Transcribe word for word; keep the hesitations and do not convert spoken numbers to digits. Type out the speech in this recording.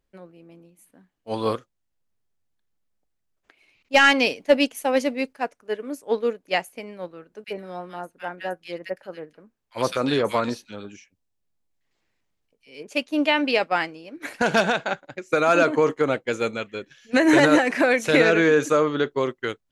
olayım en iyisi. Olur. Yani tabii ki savaşa büyük katkılarımız olurdu. Ya senin olurdu, benim olmazdı. Ben biraz geride kalırdım. Ama sen de yabanisin, öyle düşün. Ee, Çekingen bir yabaniyim. Sen hala korkuyorsun Hakkazenlerden. Ben hala Sena- Senaryo korkuyorum. hesabı bile korkuyorsun.